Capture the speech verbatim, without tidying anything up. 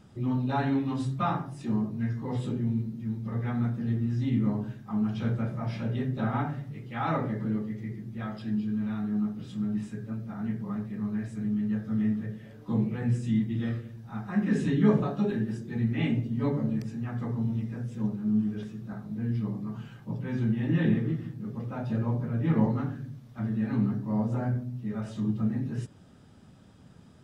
Non dai uno spazio nel corso di un, di un programma televisivo a una certa fascia di età, è chiaro che quello che, che, che piace in generale a una persona di settanta anni può anche non essere immediatamente comprensibile, anche se io ho fatto degli esperimenti. Io quando ho insegnato comunicazione all'università un bel giorno ho preso i miei allievi, li ho portati all'Opera di Roma a vedere una cosa che era assolutamente